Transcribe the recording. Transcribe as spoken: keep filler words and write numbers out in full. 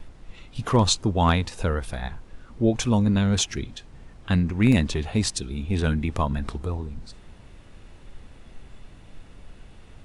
He crossed the wide thoroughfare, walked along a narrow street, and re-entered hastily his own departmental buildings.